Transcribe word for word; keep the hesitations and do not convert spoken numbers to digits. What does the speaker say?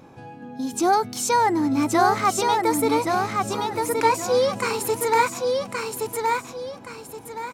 異常気象の謎をはじめとする難しい解説は